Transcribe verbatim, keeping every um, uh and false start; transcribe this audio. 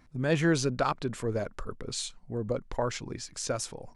The measures adopted for that purpose were but partially successful.